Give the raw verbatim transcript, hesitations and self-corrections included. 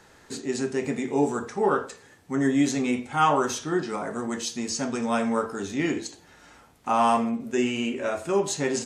is that they can be over-torqued when you're using a power screwdriver, which the assembly line workers used. Um, the uh, Phillips head is